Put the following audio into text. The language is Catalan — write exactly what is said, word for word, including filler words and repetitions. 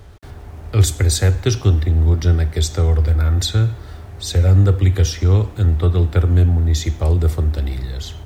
Els preceptes continguts en aquesta ordenança seran d'aplicació en tot el terme municipal de Fontanilles.